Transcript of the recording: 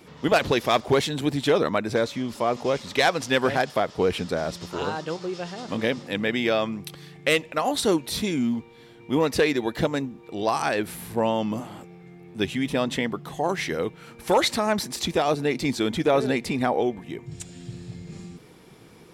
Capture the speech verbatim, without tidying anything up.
We might play five questions with each other. I might just ask you five questions. Gavin's never okay. had five questions asked before. I don't believe I have. Okay, and maybe, um, and, and also, too, we want to tell you that we're coming live from the Hueytown Chamber Car Show. First time since two thousand eighteen. So in two thousand eighteen, how old were you?